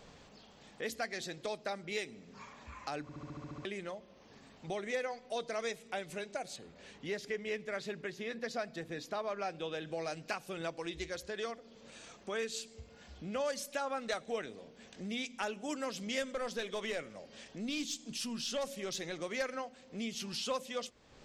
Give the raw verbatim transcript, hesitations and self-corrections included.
esta que sentó tan bien al pelino, volvieron otra vez a enfrentarse. Y es que mientras el presidente Sánchez estaba hablando del volantazo en la política exterior, pues no estaban de acuerdo ni algunos miembros del Gobierno, ni sus socios en el Gobierno, ni sus socios